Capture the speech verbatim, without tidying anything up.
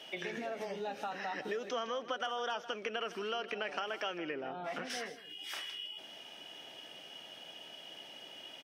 ले तो हमें पता बा रास्ता में कितना रसगुल्ला और कितना खाना का मिलेला।